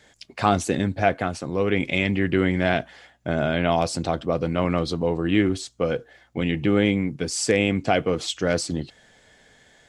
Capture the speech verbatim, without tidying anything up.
constant impact, constant loading, and you're doing that. Uh, you know, Austin talked about the no-nos of overuse, but when you're doing the same type of stress and you